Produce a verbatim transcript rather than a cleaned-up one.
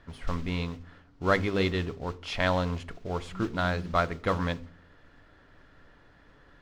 from being regulated or challenged or scrutinized by the government.